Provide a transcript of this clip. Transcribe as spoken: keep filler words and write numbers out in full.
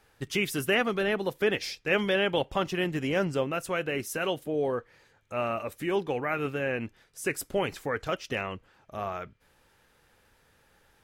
The Chiefs says they haven't been able to finish. They haven't been able to punch it into the end zone. That's why they settle for uh, a field goal rather than six points for a touchdown. Uh,